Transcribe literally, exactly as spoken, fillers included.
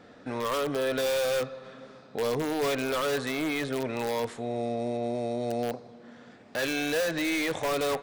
عملا وهو العزيز الغفور الذي خلق